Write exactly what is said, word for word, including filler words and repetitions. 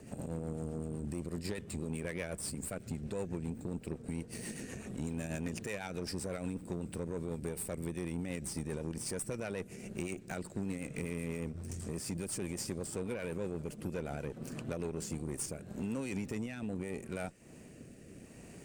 eh, dei progetti con i ragazzi. Infatti dopo l'incontro qui in, nel teatro ci sarà un incontro proprio per far vedere i mezzi della Polizia Statale e alcune eh, situazioni che si possono creare proprio per tutelare la loro sicurezza. Noi riteniamo che la